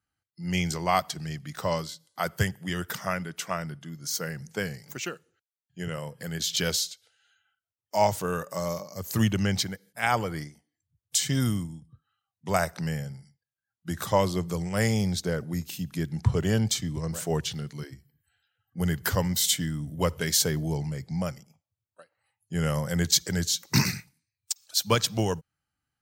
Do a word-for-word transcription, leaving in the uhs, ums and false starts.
means a lot to me because I think we are kind of trying to do the same thing. For sure. You know, and it's just offer a, a three-dimensionality to Black men because of the lanes that we keep getting put into, unfortunately, right. when it comes to what they say will make money. Right. You know, and it's and it's it's much more